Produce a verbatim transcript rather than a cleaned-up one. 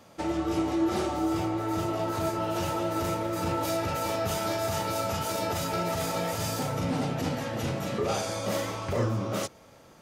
Blackburn.